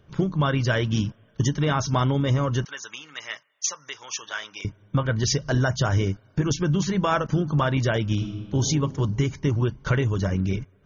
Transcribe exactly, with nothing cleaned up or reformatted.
फूंक मारी जाएगी तो जितने आसमानों में हैं और जितने जमीन में हैं सब बेहोश हो जाएंगे, मगर जिसे अल्लाह चाहे। फिर उसमें दूसरी बार फूंक मारी जाएगी तो उसी वक्त वो देखते हुए खड़े हो जाएंगे।